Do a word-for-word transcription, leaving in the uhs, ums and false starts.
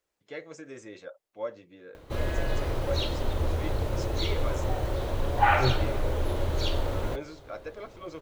O que é que você deseja? Pode vir a você pode substituir subir, mas pelo menos até pela filosofia